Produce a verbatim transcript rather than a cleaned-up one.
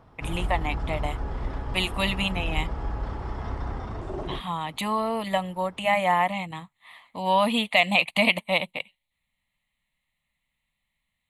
Connected है, बिल्कुल भी नहीं है। हाँ, जो लंगोटिया यार है ना, वो ही कनेक्टेड है।